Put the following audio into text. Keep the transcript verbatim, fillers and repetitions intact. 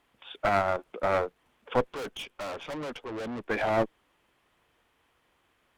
uh, uh, footbridge, uh, similar to the one that they have